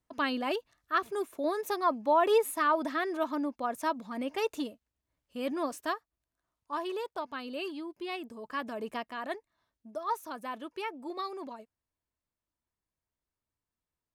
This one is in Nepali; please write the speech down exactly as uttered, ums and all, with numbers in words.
तपाईँलाई आफ्नो फोनसँग बढी सावधान रहनुपर्छ भनेकै थिएँ। हेर्नुहोस् त, अहिले तपाईँले युपिआई धोखाधडीका कारण दस हजार रुपियाँ गुमाउनुभयो।